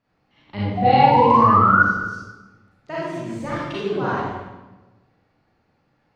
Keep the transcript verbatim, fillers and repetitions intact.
and fair data analysis. That is exactly why